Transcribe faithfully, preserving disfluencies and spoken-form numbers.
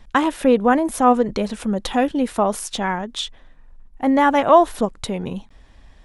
I have freed one insolvent debtor from a totally false charge, and now they all flock to me.